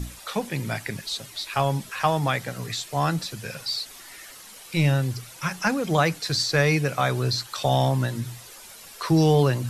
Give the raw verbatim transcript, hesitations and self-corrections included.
coping mechanisms. How, how am I going to respond to this? And I, I would like to say that I was calm and cool and